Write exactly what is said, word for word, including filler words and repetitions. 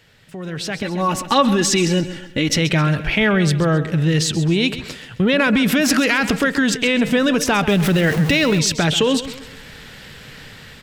For their second loss of the season, they take on Perrysburg this week. We may not be physically at the Frickers in Findlay, but stop in for their daily specials.